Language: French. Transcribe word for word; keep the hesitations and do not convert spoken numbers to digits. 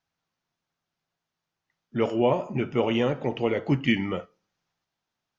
Le roi ne peut rien contre la coutume.